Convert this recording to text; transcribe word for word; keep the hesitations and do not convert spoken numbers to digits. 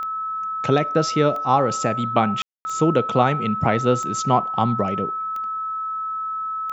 Collectors here are a savvy bunch, so the climb in prices is not unbridled.